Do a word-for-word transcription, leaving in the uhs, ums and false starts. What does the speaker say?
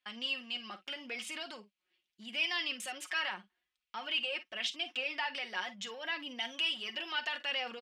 ನೀವು ನಿಮ್ಮ ಮಕ್ಕಳನ್ನ ಬೆಳೆಸಿರೋದು ಇದೇನಾ ನಿಮ್ಮ ಸಂಸ್ಕಾರ? ಅವರಿಗೆ ಪ್ರಶ್ನೆ ಕೇಳ್ದಾಗ್ಲೆಲ್ಲ ಜೋರಾಗಿ ನಂಗೆ ಎದುರು ಮಾತಾಡ್ತಾರೆ ಅವರು.